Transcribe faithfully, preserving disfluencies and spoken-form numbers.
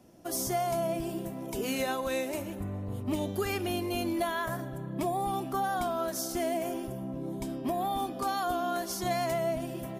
Yahweh mukwimina mungoshe mungoshe